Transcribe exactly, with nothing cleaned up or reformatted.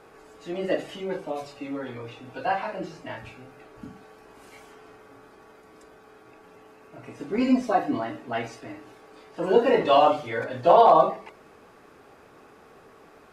So it means that fewer thoughts, fewer emotions. But that happens just naturally. Okay, so breathing life and life, lifespan. So if we look at a dog here, a dog